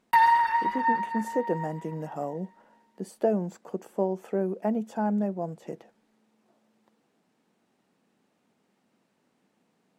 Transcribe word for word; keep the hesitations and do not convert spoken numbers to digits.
He didn't consider mending the hole. The stones could fall through any time they wanted.